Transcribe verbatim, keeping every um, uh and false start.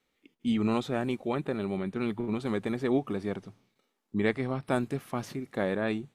y uno no se da ni cuenta en el momento en el que uno se mete en ese bucle, ¿cierto? Mira que es bastante fácil caer ahí